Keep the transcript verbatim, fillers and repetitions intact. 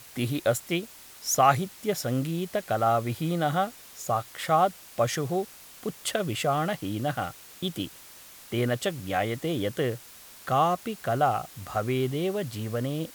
उक्तिः अस्ति साहित्यसङ्गीतकलाविहीनः साक्षात् पशुः पुच्छविषाणहीनः इति तेन च ज्ञायते यत् कापि कला भवेदेव जीवने